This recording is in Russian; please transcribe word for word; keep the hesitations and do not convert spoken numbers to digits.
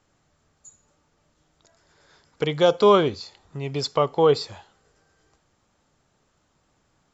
приготовить не беспокойся